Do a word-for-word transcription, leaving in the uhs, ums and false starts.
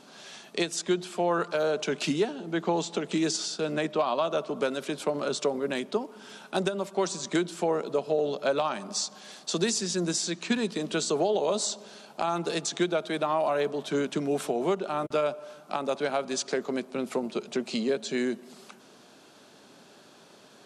It's good for uh, Turkey, because Turkey is a NATO ally that will benefit from a stronger NATO. And then, of course, it's good for the whole alliance. So this is in the security interest of all of us, and it's good that we now are able to, to move forward, and, uh, and that we have this clear commitment from Turkey to